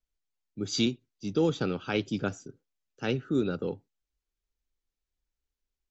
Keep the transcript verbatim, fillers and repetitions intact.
虫、自動車の排気ガス、台風など